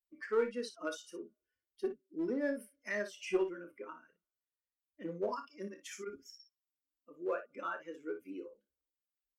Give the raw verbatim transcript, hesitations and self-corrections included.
encourages us to, to live as children of God and walk in the truth of what God has revealed